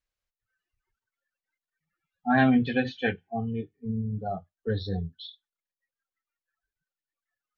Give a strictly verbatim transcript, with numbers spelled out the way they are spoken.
I am interested only in the present.